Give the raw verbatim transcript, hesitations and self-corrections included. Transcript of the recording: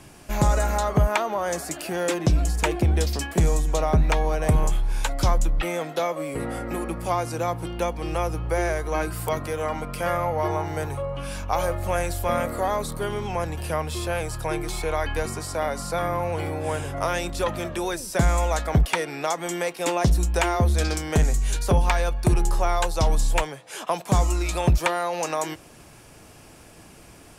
How to hide behind my insecurities, taking different pills, but I know it ain't uh, cop the B M W, new deposit, I picked up another bag, like fuck it, I'ma count while I'm in it. I hear planes flying, crowds screaming, money counting, chains clanking, shit, I guess that's how it sound when you win it. I ain't joking, do it sound like I'm kidding, I've been making like two thousand a minute, so high up through the clouds I was swimming, I'm probably gonna drown when I'm